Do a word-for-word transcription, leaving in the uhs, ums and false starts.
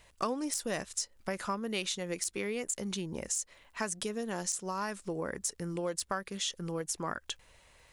Only Swift, by combination of experience and genius, has given us live Lords in Lord Sparkish and Lord Smart.